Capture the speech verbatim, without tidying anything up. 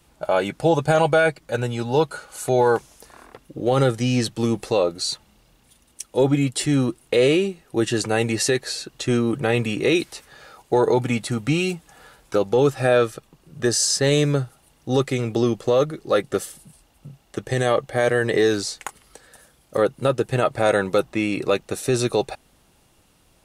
Uh, you pull the panel back, and then you look for one of these blue plugs. O B D two A, which is ninety-six to ninety-eight, or O B D two B, they'll both have this same looking blue plug. Like the the pinout pattern is, or not the pinout pattern, but the like the physical